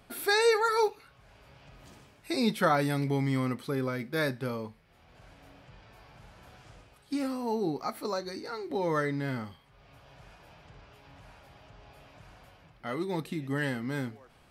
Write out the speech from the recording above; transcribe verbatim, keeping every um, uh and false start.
Pharaoh? He ain't try Young Bomi on a play like that, though. Yo, I feel like a young boy right now. All right, we're going to keep Graham, man.